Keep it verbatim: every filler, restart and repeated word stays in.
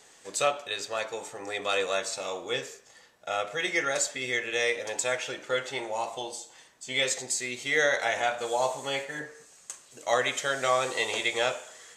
What's up? It is Michael from Lean Body Lifestyle with a pretty good recipe here today, and it's actually protein waffles. So you guys can see here I have the waffle maker already turned on and heating up.